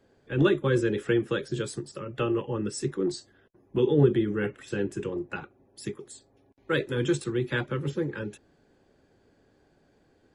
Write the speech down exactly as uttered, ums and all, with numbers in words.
And likewise, any frame flex adjustments that are done on the sequence will only be represented on that sequence. Right, now just to recap everything, and